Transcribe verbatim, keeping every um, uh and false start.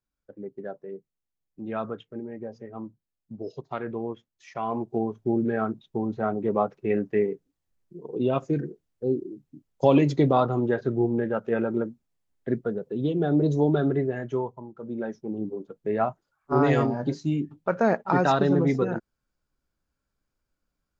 लेके जाते। या बचपन में जैसे हम बहुत सारे दोस्त शाम को स्कूल में आन, स्कूल से आने के बाद खेलते। या फिर कॉलेज के बाद हम जैसे घूमने जाते, अलग अलग ट्रिप पर जाते। ये मेमोरीज वो मेमोरीज हैं जो हम कभी लाइफ में नहीं भूल सकते, या हाँ उन्हें हम यार, किसी पता है आज की पिटारे में भी समस्या, बदल।